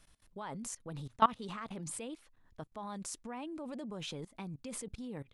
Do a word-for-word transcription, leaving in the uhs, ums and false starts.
Once, when he thought he had him safe, the fawn sprang over the bushes and disappeared.